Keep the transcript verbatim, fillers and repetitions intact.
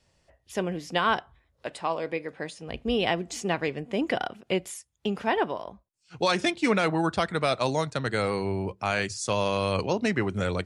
someone who's not a taller, bigger person like me, I would just never even think of. It's incredible. Well, I think you and I, we were talking about a long time ago, I saw, well, maybe within like